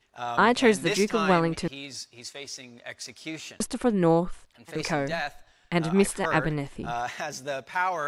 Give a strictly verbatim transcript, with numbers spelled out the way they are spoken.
Um, I chose the Duke of Wellington, he's, he's facing execution. Christopher North and, and Co. Death, and uh, Mister Abernethy uh, has the power